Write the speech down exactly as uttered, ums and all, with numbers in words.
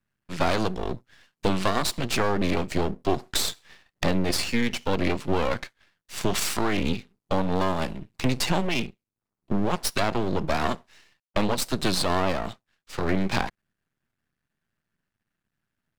available, the vast majority of your books and this huge body of work for free online. Can you tell me what's that all about, and what's the desire for impact?